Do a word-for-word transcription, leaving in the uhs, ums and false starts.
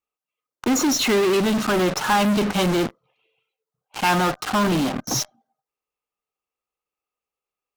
This is true even for the time-dependent Hamiltonians.